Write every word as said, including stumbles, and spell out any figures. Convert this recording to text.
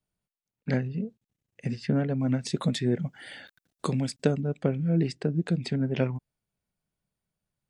La edición alemana se consideró como estándar para la lista de canciones del álbum.